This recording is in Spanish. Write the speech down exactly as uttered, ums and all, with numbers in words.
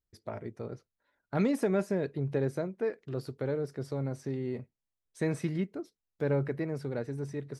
disparo y todo eso. A mí se me hace interesante los superhéroes que son así sencillitos, pero que tienen su gracia, es decir, que